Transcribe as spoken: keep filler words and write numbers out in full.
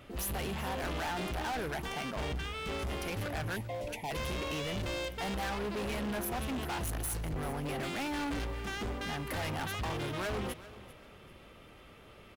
that you had around the outer rectangle. It take forever to try to keep it even, and now we begin the fluffing process and rolling it around. And I'm cutting off all the roads